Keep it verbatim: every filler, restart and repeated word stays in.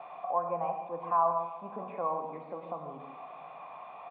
organized with how you control your social media.